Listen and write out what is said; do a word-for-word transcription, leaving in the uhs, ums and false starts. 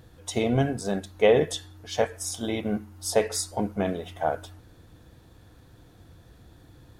Themen sind Geld, Geschäftsleben, Sex und Männlichkeit.